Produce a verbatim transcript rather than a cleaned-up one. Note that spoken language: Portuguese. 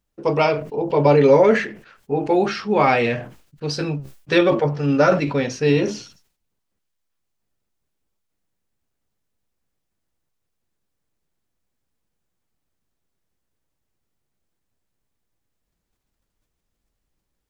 para ou para Bariloche ou para Ushuaia. Você não teve a oportunidade de conhecer esse?